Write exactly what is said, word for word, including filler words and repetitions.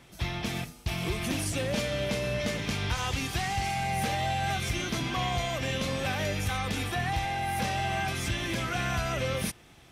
Who can say I'll be there till the morning light? I'll be there till you're out of